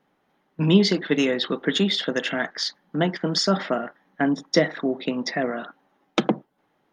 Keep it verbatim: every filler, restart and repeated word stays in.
Music videos were produced for the tracks "Make Them Suffer" and "Death Walking Terror".